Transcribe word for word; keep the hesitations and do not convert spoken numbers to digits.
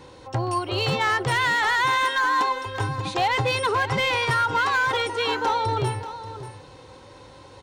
পুরিয়া গেল সেদিন হতে আমার জীবন